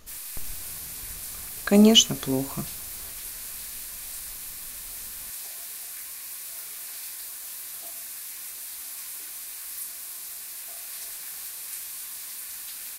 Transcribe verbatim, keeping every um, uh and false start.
Конечно, плохо.